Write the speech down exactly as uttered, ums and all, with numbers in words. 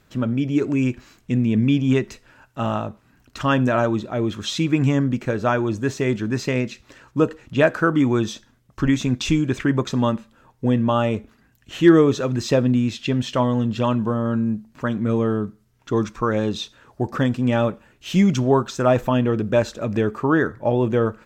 him immediately in the immediate uh, time that I was I was receiving him because I was this age or this age. Look, Jack Kirby was producing two to three books a month when my heroes of the seventies, Jim Starlin, John Byrne, Frank Miller, George Perez, were cranking out huge works that I find are the best of their career. All of their